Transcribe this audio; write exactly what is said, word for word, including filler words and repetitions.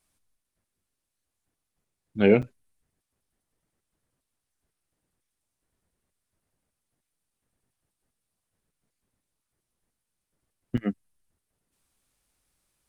ايوه. مم.